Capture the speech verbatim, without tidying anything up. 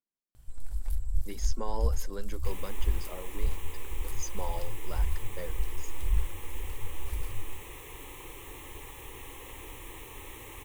These small cylindrical bunches are winged with small black berries.